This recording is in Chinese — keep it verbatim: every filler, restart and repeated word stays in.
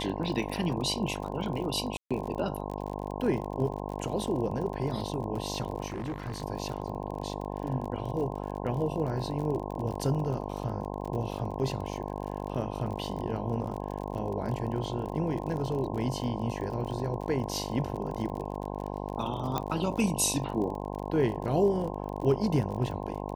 这东西得看你有没有兴趣嘛，要是没有兴趣也没办法。对，我主要是我那个培养是我小学就开始在下这种东西，嗯，然后然后后来是因为我真的很我很不想学，很很皮，然后呢呃完全就是因为那个时候围棋已经学到就是要背棋谱的地步了。啊啊！要背棋谱？对，然后呢我一点都不想背，